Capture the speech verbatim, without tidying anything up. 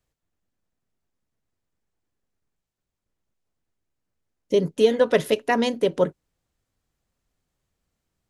Te entiendo perfectamente porque